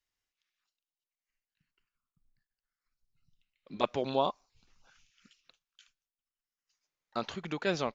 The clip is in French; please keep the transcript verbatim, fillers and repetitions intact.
Bah pour moi, un truc d'occasion.